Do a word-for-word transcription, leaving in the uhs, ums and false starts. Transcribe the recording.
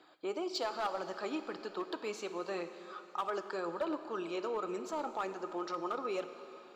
எதேச்சையாக அவளது கையை பிடித்து தொட்டு பேசிய போது அவளுக்கு உடலுக்குள் ஏதோ ஒரு மின்சாரம் பாய்ந்தது போன்ற உணர்வு ஏற்